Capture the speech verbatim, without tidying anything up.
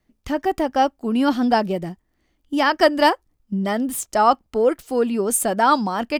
ಥಕಥಕ ಕುಣಿಯೋ ಹಂಗಾಗ್ಯಾದ ಯಾಕಂದ್ರ ನಂದ್ stock portfolio ಸದಾ ಮಾರ್ಕೆಟ್